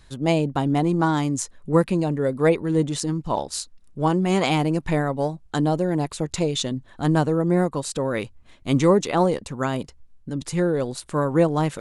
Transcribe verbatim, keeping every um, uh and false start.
made by many minds working under a great religious impulse. One man adding a parable, another an exhortation, another a miracle story, and George Eliot to write the materials for a real-life